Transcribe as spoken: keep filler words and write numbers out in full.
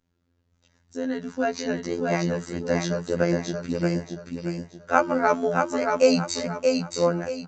Tsena di fuwa tjheleteng ya no feta tjhelete ba e kopileng ka mora moo tse eighty-eight yona